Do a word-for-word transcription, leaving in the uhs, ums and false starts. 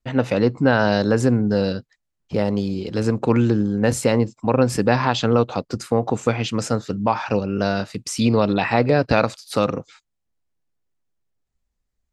احنا في عيلتنا لازم ن- يعني لازم كل الناس يعني تتمرن سباحة، عشان لو اتحطيت في موقف وحش مثلا في البحر ولا في بسين ولا حاجة تعرف تتصرف.